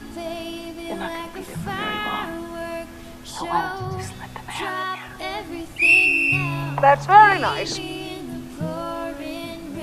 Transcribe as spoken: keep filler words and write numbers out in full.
They're not going to be there for very long. So why don't you just let them have it? That's very nice.